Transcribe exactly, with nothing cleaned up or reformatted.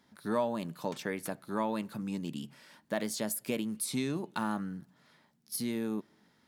growing culture. It's a growing community that is just getting to um, to